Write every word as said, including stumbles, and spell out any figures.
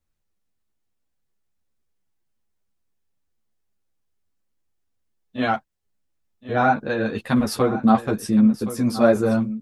Ja, ja, äh, ich kann das voll gut nachvollziehen, beziehungsweise